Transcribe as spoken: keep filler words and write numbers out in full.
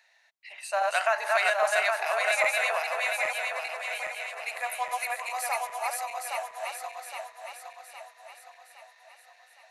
Exato. A rádio foi a nossa única fonte de informação.